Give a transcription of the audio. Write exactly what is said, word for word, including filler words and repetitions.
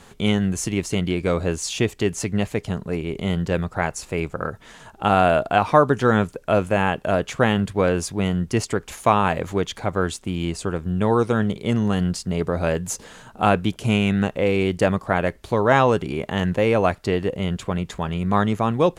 in the city of San Diego has shifted significantly in Democrats' favor. Uh, a harbinger of, of that uh, trend was when District five, which covers the sort of northern inland neighborhoods, uh, became a Democratic plurality, and they elected in twenty twenty Marnie von Wilp